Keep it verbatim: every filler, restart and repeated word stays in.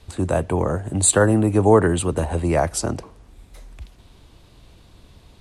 through that door and starting to give orders with a heavy accent.